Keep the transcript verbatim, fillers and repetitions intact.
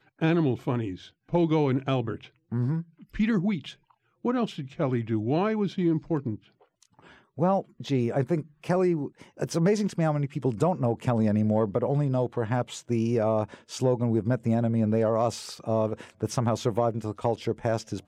Animal Funnies, Pogo and Albert. Mm-hmm. Peter Wheat. What else did Kelly do? Why was he important? Well, gee, I think Kelly – it's amazing to me how many people don't know Kelly anymore, but only know perhaps the uh, slogan, "We've met the enemy and they are us," uh, that somehow survived into the culture past his